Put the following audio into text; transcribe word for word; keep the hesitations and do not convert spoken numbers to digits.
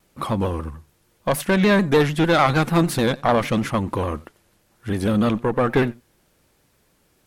খবর অস্ট্রেলিয়ায় দেশজুড়ে আঘাত হানছে আবাসন সংকট। রিজিওনাল প্রপার্টির